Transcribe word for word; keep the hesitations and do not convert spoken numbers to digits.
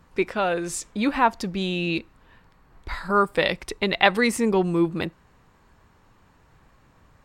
because you have to be perfect in every single movement